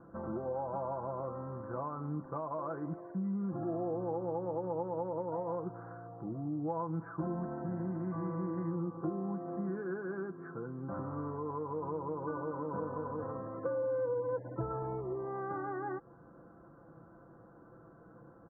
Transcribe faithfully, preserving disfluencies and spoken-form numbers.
万然在心窝，不忘初心，不懈笙歌。